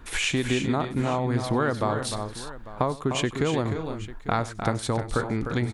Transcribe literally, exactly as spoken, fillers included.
She did not know his whereabouts. How could she kill him? Asked Denzil pertinently.